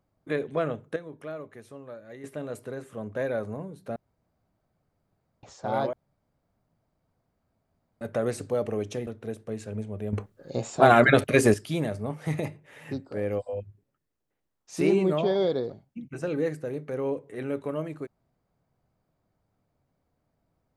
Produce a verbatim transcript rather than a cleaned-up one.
Eh, bueno, tengo claro que son la- ahí están las tres fronteras, ¿no? Está Paraguay, Exacto, eh, tal vez se puede aprovechar y ir a tres países al mismo tiempo. Bueno, al exacto. menos tres esquinas, ¿no? Sí, co- Pero sí, es sí, muy no, chévere. empezar el viaje está bien, pero en lo económico